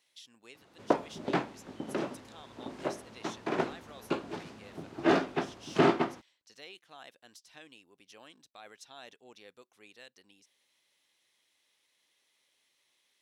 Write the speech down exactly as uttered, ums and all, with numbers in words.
With the Jewish news, still to come on this edition. Clive Roslin will be here for our Jewish shows. Today, Clive and Tony will be joined by retired audiobook reader Denise.